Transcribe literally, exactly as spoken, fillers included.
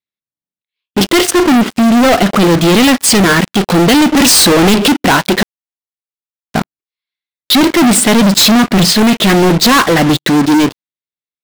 Il terzo consiglio è quello di relazionarti con delle persone che praticano. Cerca di stare vicino a persone che hanno già l'abitudine